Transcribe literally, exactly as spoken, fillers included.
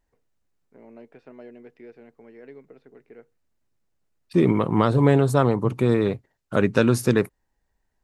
No, no hay que hacer mayor investigación, es como llegar y comprarse cualquiera. Sí, ma- más o menos también porque ahorita los teléfonos